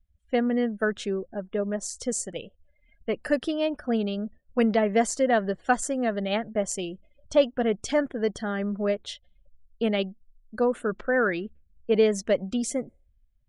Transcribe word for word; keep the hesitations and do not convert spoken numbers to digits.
feminine virtue of domesticity, that cooking and cleaning, when divested of the fussing of an Aunt Bessie, take but a tenth of the time which, in a Gopher Prairie, it is but decent